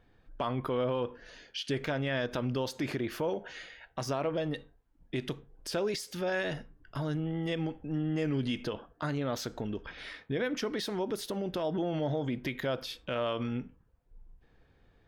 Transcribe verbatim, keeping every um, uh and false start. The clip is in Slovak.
punkového štekania, je tam dosť tých riffov a zároveň je to celistvé, ale ne, nenudí to ani na sekundu. Neviem, čo by som vôbec tomuto albumu mohol vytýkať. Um,